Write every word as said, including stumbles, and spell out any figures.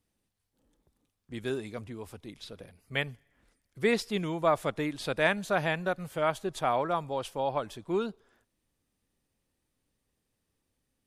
Vi ved ikke, om de var fordelt sådan. Men hvis de nu var fordelt sådan, så handler den første tavle om vores forhold til Gud.